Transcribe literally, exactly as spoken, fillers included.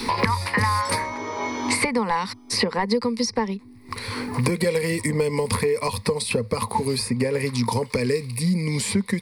dans l'art. C'est dans l'art sur Radio Campus Paris. Deux galeries humainement très, Hortense, tu as parcouru ces galeries du Grand Palais. Dis-nous ce que